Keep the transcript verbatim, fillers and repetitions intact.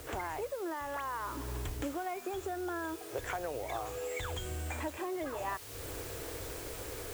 你怎么来了？你过来健身吗？在看着我啊。他看着你啊。